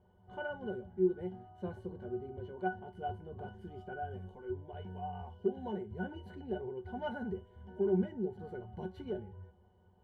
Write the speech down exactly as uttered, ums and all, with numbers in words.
絡むのよということでね、早速食べてみましょうか。熱々のがっつりしたラーメン、これうまいわ。ほんまね、やみつきになるほどたまらんで、この麺の太さがバッチリやね。